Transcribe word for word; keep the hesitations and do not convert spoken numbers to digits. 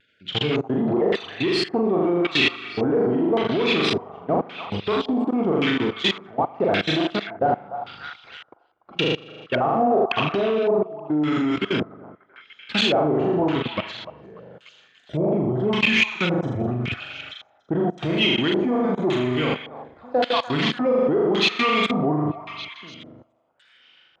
저는 그리고 에스콘도 역시 원래 의도가 무엇이었거든요. 어떤 심승을 저지르지 정확히 알지 못합니다. 근데 야구 안 보는 분들은 사실 야구 열심히 보는 분들도 마찬가지예요. 공이 왜 저렇게 휘었는지 모릅니다. 그리고 공이 왜 휘었는지도 모르며 타자가 왜 휘었는지도 모릅니다.